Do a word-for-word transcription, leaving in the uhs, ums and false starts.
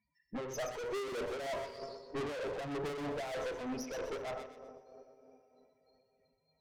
non sapete bene, però io quando torno in casa, quando mi scarto